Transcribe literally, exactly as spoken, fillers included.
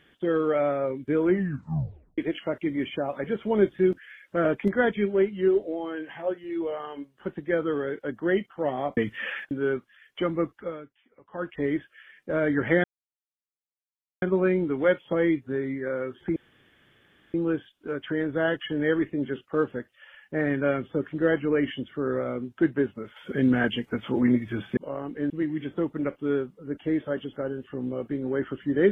Sir uh, Billy, Hitchcock, give you a shout. I just wanted to uh, congratulate you on how you um, put together a, a great prop, the jumbo uh, card case, uh, your handling, the website, the uh, seamless uh, transaction, everything just perfect. And uh, so congratulations for um, good business in Magic. That's what we need to see. Um, and we, we just opened up the, the case. I just got in from uh, being away for a few days.